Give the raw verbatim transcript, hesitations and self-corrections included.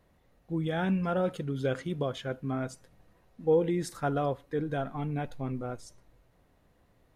گویند مرا که دوزخی باشد مست، قولی است خلاف دل در آن نتوان بست.